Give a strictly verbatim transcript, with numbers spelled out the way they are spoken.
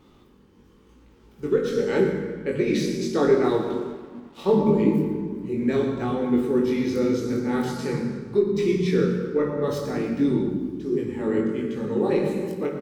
The rich man, at least, started out humbly. He knelt down before Jesus and asked him, "Good teacher, what must I do to inherit eternal life?" But